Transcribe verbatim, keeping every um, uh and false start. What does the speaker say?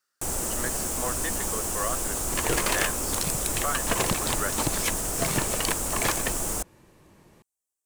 which makes it more difficult for others to get a chance to find good rescues.